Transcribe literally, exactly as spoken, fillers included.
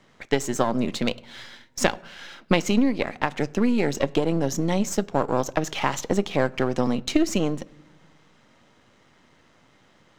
This is all new to me. So my senior year, after three years of getting those nice support roles, I was cast as a character with only two scenes